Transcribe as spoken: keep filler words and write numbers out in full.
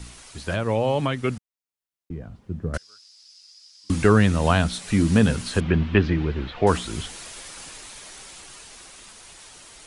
Is that all, my good? He asked the driver, who during the last few minutes had been busy with his horses.